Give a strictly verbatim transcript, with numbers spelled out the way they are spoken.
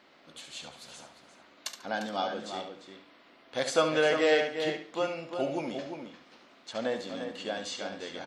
주시옵소서. 하나님 아버지, 백성들에게 기쁜 복음이 전해지는 귀한 시간 되게